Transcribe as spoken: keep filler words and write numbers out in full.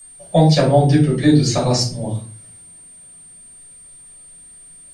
Entièrement dépeuplée de sa race noire.